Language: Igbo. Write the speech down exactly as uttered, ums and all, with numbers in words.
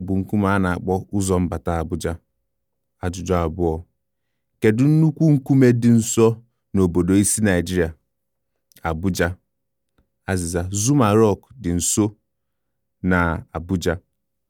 bụ nkume a na-akpọ ụzọ mbata Abuja. Ajụjụ abụọ. Kedu nnukwu nkume dị nso n'obodo isi Nigeria? Abuja. Azịza: Zuma Rock dị nso na Abuja.